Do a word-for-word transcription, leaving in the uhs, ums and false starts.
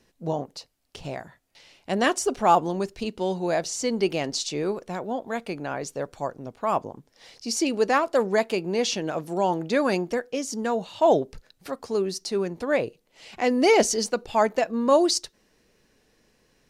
won't care. And that's the problem with people who have sinned against you that won't recognize their part in the problem. You see, without the recognition of wrongdoing, there is no hope for clues two and three. And this is the part that most